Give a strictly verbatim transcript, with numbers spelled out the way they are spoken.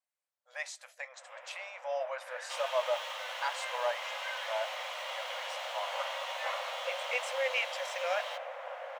list of things to achieve, or was there some other aspiration uh, in the Olympics in mind? It's, it's really interesting. I,